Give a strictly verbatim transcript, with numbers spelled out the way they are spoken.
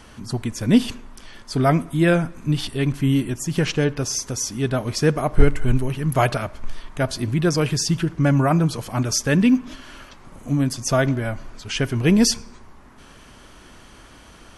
So geht's ja nicht. Solange ihr nicht irgendwie jetzt sicherstellt, dass, dass ihr da euch selber abhört, hören wir euch eben weiter ab. Gab es eben wieder solche Secret Memorandums of Understanding, um Ihnen zu zeigen, wer so Chef im Ring ist.